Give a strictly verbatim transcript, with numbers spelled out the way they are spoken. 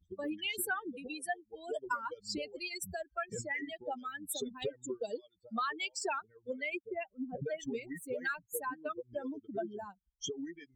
पहिने सँ division core आ क्षेत्रीय स्तर पर सैन्य कमान संभाळि चुकल मानेकशॉ उन्नीस सौ उनहत्तर में सेनाक सातम प्रमुख बनलाह।